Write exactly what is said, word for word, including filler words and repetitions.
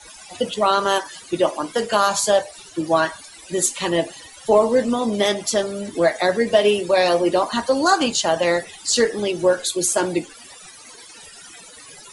the drama. We don't want the gossip. We want this kind of forward momentum where everybody, while we don't have to love each other, certainly works with some degree